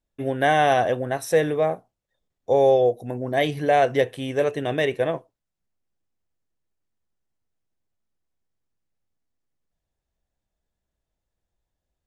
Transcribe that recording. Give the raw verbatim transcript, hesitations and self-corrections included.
en una, en una selva o como en una isla de aquí de Latinoamérica, ¿no?